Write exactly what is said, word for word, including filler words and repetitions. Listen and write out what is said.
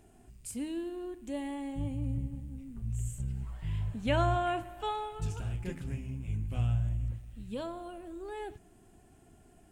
to dance. Your form, just like a clinging vine. Your lips.